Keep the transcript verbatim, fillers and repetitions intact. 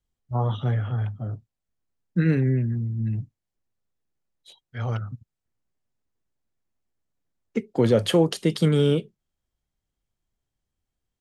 ああ、はいはいはい。うんうんうんうん。はいはい。結構じゃあ長期的に